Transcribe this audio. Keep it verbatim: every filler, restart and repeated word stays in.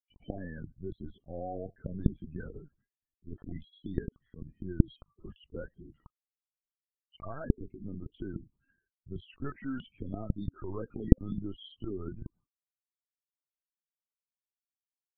plan, this is all coming together if we see it from his perspective. All right, look at number two. The scriptures cannot be correctly understood